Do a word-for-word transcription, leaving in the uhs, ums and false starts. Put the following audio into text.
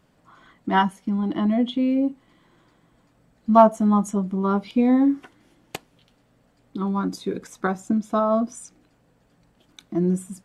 masculine energy. Lots and lots of love here. I want to express themselves. And this is